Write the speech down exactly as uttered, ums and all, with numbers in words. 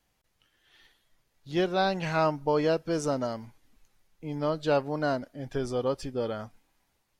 یه رنگ هم باید بزنم. اینا جوونن، انتظاراتی دارن